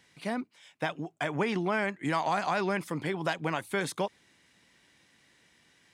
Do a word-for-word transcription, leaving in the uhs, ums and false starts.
Okay? That w- we learned, you know, I, I learned from people that when I first got